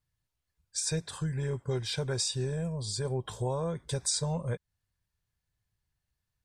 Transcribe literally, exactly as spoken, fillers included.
sept rue Léopold Chabassière, zéro trois, quatre cents à